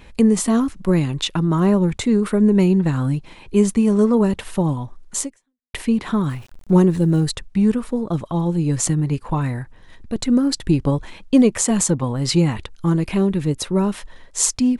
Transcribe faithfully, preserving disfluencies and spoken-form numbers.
In the south branch, a mile or two from the main valley, is the Illilouette Fall, six hundred feet high, one of the most beautiful of all the Yosemite choir, but to most people inaccessible as yet on account of its rough, steep